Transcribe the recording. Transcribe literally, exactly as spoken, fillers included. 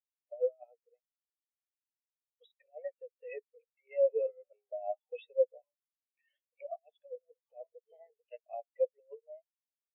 मुस्कुराने से सेहत बढ़ती है और बंदा खुश रहता है। तो आजकल मैं बात करता हूँ, मतलब आजकल लोग हैं